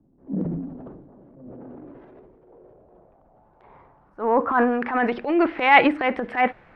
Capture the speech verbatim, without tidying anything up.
So kann, kann man sich ungefähr Israel zur Zeit